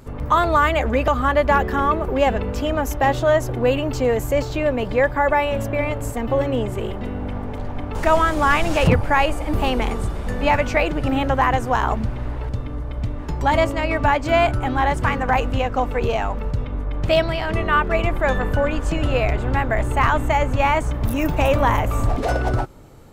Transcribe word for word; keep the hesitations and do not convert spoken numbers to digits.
Online at regal honda dot com, we have a team of specialists waiting to assist you and make your car buying experience simple and easy. Go online and get your price and payments. If you have a trade, we can handle that as well. Let us know your budget and let us find the right vehicle for you. Family owned and operated for over forty-two years. Remember, Sal says yes, you pay less.